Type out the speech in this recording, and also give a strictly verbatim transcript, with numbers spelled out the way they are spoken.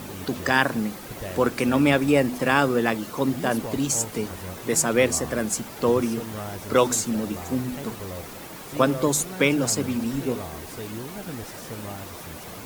tu carne, porque no me había entrado el aguijón tan triste de saberse transitorio, próximo difunto. Cuántos pelos he vivido,